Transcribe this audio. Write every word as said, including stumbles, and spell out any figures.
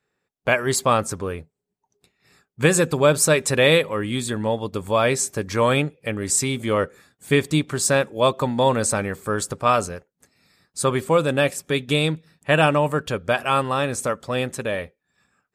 Bet responsibly. Visit the website today or use your mobile device to join and receive your fifty percent welcome bonus on your first deposit. So before the next big game, head on over to BetOnline and start playing today.